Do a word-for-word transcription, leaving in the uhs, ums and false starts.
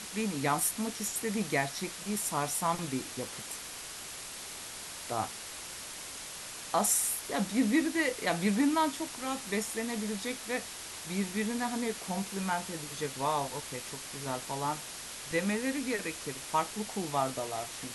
beni yansıtmak istediği gerçekliği sarsan bir yapıt da. As ya birbiri de ya birbirinden çok rahat beslenebilecek ve birbirine hani compliment edilecek. Wow, okey, çok güzel falan demeleri gerekir. Farklı kulvardalar çünkü.